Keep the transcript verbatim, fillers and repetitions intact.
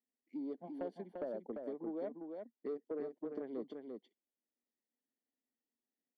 y es más fácil para cualquier lugar, es por ejemplo tres leches.